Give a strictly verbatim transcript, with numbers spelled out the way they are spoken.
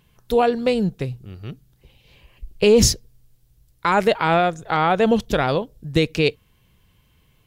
actualmente uh-huh. es, ha, de, ha, ha demostrado de que